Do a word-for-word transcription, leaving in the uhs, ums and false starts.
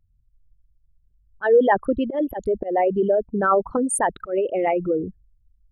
আৰু লাখুটিডাল তাতে পেলাই দিলত নাওখন চাটকৰে এৰাই গল।